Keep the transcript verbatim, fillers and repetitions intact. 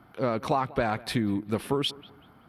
uh, clock back to the first